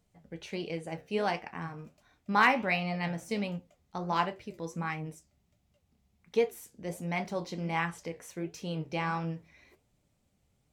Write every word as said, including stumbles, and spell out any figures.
retreat is I feel like um, my brain, and I'm assuming a lot of people's minds, gets this mental gymnastics routine down